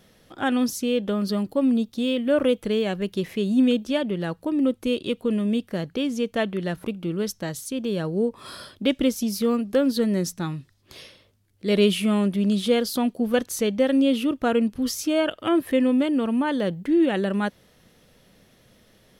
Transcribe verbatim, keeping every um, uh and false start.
Annoncé dans un communiqué le retrait avec effet immédiat de la communauté économique des États de l'Afrique de l'Ouest à C E D E A O. Des précisions dans un instant. Les régions du Niger sont couvertes ces derniers jours par une poussière, un phénomène normal dû à l'armature.